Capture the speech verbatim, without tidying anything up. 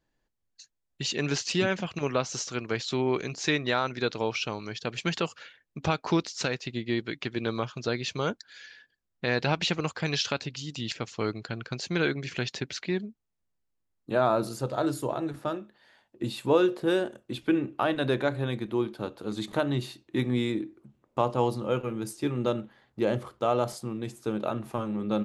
Ich investiere einfach nur und lasse es drin, weil ich so in zehn Jahren wieder draufschauen möchte. Aber ich möchte auch ein paar kurzzeitige Ge Gewinne machen, sage ich mal. Äh, da habe ich aber noch keine Strategie, die ich verfolgen kann. Kannst du mir da irgendwie vielleicht Tipps geben? Ja, also es hat alles so angefangen. Ich wollte, ich bin einer, der gar keine Geduld hat. Also ich kann nicht irgendwie ein paar tausend Euro investieren und dann die einfach da lassen und nichts damit anfangen und dann